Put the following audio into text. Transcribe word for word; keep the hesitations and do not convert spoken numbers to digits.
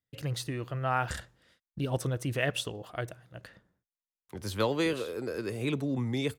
rekening sturen naar die alternatieve App Store uiteindelijk. Het is wel weer een, een heleboel meer